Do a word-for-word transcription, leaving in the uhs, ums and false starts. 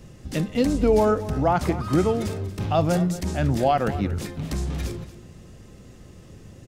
An indoor rocket griddle, oven, and water heater.